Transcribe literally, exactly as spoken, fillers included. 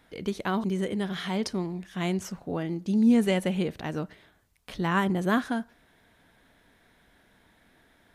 dich auch in diese innere Haltung reinzuholen, die mir sehr, sehr hilft. Also klar in der Sache,